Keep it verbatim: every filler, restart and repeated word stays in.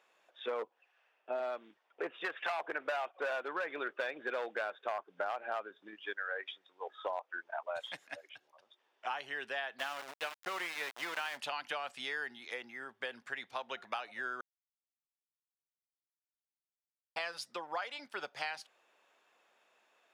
So um, it's just talking about uh, the regular things that old guys talk about, how this new generation's a little softer than that last generation was. I hear that. Now, now Cody, uh, you and I have talked off the air, and, you, and you've been pretty public about your... Has the writing for the past